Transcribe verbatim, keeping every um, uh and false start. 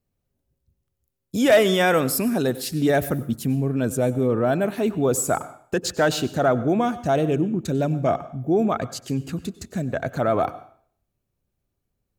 Iyayen yaron sun halarci liyafar bikin murnar zagayowar ranar haihuwarsa ta cika shekara goma tare da rubuta lamba goma a cikin kyaututtukan da aka raba.